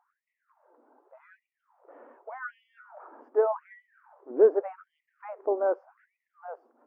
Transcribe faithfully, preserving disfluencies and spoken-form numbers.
Still visiting faithfulness,